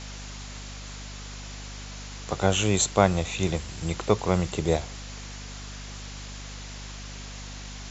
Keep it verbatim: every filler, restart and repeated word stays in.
покажи испания фильм никто кроме тебя